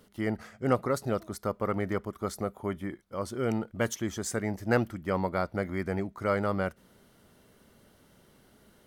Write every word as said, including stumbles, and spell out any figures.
Ön akkor azt nyilatkozta a Paramédia Podcastnak, hogy az ön becslése szerint nem tudja magát megvédeni Ukrajna, mert